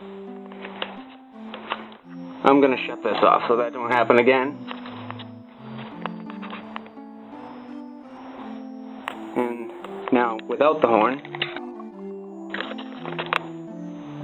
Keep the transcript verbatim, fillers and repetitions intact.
I'm going to shut this off so that don't happen again. And now, without the horn,